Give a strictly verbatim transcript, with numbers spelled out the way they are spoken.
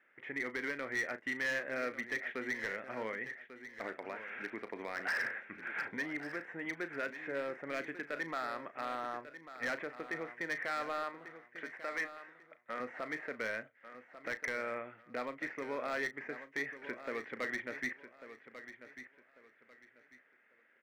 Učený obě dvě nohy a tím je uh, Vítek Schlesinger. Ahoj. Ahoj Pavle, děkuji za pozvání. Není vůbec, není vůbec zač, jsem rád, že tě tady mám a já často ty hosty nechávám představit uh, sami sebe, tak uh, dávám ti slovo a jak by ses ty představil, třeba když na svých představil, třeba když na svých představil, třeba když na svých